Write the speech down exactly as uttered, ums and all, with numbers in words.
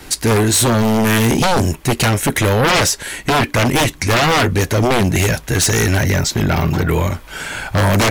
som inte kan förklaras utan ytterligare arbete av myndigheter, säger den här Jens Nylander då. Ja,